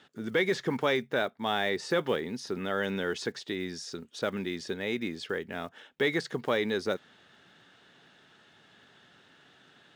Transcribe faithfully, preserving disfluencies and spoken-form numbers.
The biggest complaint that my siblings, and they're in their sixties, and seventies, and eighties right now, biggest complaint is that